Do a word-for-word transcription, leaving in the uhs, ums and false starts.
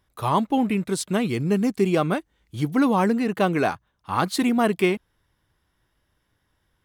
Compound இன்டரஸ்ட்னா என்னன்னே தெரியாம இவ்வளவு ஆளுங்க இருக்காங்களா! ஆச்சரியமா இருக்கே!